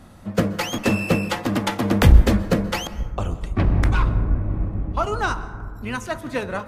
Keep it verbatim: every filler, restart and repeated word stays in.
అరుణ్ అరుణా నేను అసలు ఎక్స్పెక్ట్ చేయలేదురా.